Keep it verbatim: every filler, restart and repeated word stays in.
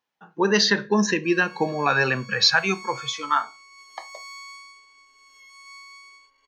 puede ser concebida como la del empresario profesional.